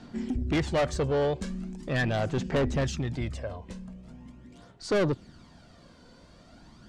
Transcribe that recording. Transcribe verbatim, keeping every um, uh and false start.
Be flexible and uh, just pay attention to detail. So the